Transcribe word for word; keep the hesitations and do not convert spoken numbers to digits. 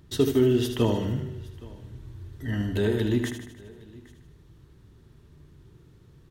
Philosopher's Stone and the elixir